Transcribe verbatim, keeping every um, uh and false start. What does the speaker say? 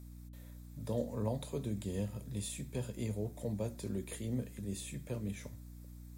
Dans l'entre-deux-guerres, les super-héros combattent le crime et les super-méchants.